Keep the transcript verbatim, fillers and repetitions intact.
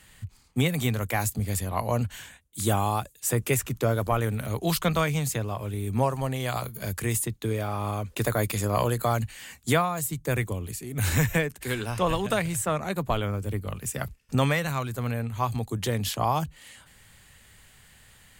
mielenkiintoinen cast, mikä siellä on. Ja se keskittyy aika paljon uskontoihin. Siellä oli mormonia, kristittyjä, ketä kaikki siellä olikaan. Ja sitten rikollisiin. Kyllä. Tuolla Utahissa on aika paljon noita rikollisia. No meillähän oli tämmöinen hahmo kuin Jen Shah.